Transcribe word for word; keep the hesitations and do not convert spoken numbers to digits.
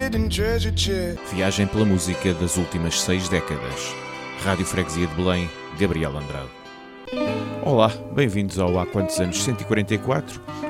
Viagem pela música das últimas seis décadas. Rádio Freguesia de Belém, Gabriel Andrade. Olá, bem-vindos ao Há Quantos Anos cento e quarenta e quatro,